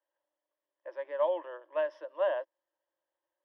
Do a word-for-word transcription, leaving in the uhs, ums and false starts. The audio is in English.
As I get older, less and less.